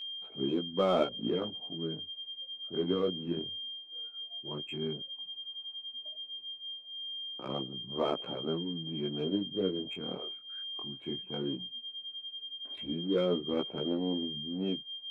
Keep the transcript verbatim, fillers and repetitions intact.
یه بعدی هم خوبه، خیلی عالیه. ما که از وطنمون دیگه نمیگذاریم که از کوچکترین چیزی از وطنمون